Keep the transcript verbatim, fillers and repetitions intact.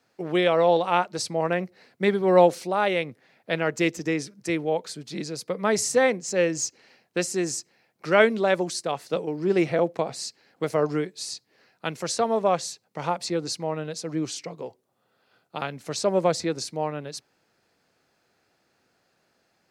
we are all at this morning. Maybe we're all flying in our day-to-day day walks with Jesus. But my sense is this is ground level stuff that will really help us with our roots. And for some of us, perhaps here this morning, it's a real struggle. And for some of us here this morning, it's